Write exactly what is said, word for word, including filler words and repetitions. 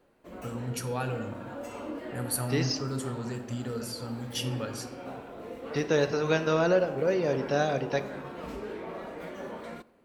Juego mucho Valorant. Me gustan Sí, mucho los juegos de tiros, son muy chimbas. sí, todavía estás jugando Valorant, bro, y ahorita, ahorita